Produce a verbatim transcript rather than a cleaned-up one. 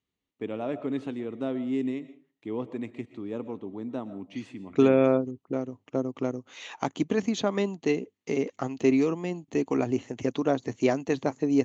pero a la vez con esa libertad viene que vos tenés que estudiar por tu cuenta muchísimos temas. Claro, claro, claro, claro. Aquí precisamente, eh, anteriormente con las licenciaturas, decía antes de hace diez